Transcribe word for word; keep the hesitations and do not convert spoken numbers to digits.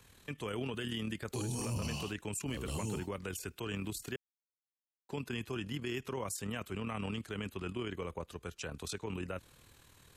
È uno degli indicatori oh. sull'andamento dei consumi per quanto riguarda il settore industriale. Contenitori di vetro ha segnato in un anno un incremento del due virgola quattro per cento, secondo i dati